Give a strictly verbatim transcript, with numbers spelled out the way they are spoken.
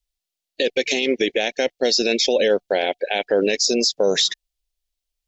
It became the backup presidential aircraft after Nixon's first.